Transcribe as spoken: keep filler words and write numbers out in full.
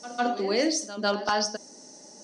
nord-oest del Pas de